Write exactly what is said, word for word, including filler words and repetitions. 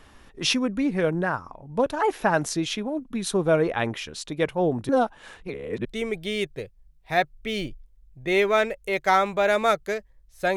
She would be here now, but I fancy she won't be so very anxious to get home to her. Team गीत happy देवन एकाम्बरमक